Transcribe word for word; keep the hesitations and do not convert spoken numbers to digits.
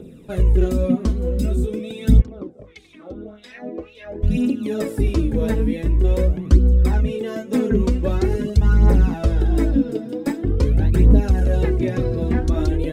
Entró, nos uníamos y yo sigo al viento, caminando rumbo al mar. Una guitarra que acompaña.